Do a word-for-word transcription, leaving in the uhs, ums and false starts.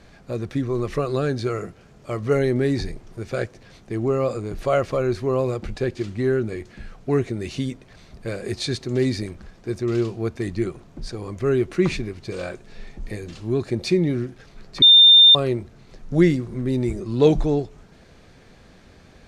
Uh, the people in the front lines are are very amazing. The fact they wear all, the firefighters wear all that protective gear and they work in the heat. Uh, it's just amazing that they're able, what they do. So I'm very appreciative to that, and we'll continue to find, we meaning local